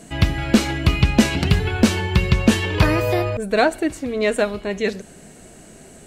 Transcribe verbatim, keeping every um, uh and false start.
Здравствуйте, меня зовут Надежда.